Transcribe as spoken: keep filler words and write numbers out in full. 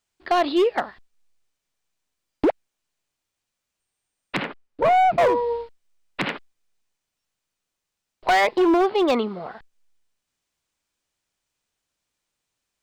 got here? Woo! Why aren't you moving anymore?